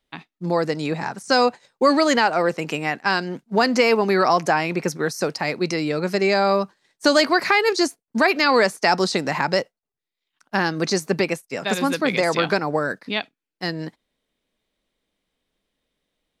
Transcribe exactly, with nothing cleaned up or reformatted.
more than you have. So we're really not overthinking it. Um, one day when we were all dying because we were so tight, we did a yoga video. So like, we're kind of just, right now we're establishing the habit, um, which is the biggest deal. Because once we're there, deal. we're going to work. Yep. And